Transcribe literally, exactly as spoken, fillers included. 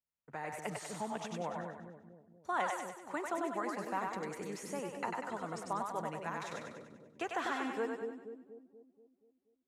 bags, and so much more. Plus, Quince only works with factories that use safe, ethical, and responsible manufacturing. Get the high-end good...